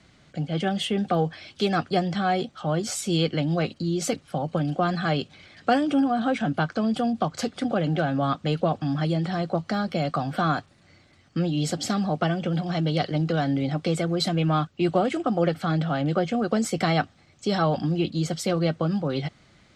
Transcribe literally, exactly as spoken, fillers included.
並且將宣布建立印太海事領域意識夥伴關係。拜登總統喺開場白當中駁斥中國領導人話美國唔係印太國家嘅講法。五月二十三號，拜登總統喺美日領導人聯合記者會上面話，如果中國武力犯台，美國將會軍事介入。之後五月二十四號嘅日本媒體